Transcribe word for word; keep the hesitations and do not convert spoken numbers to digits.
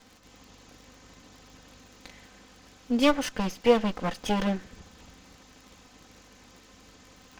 Девушка из первой квартиры.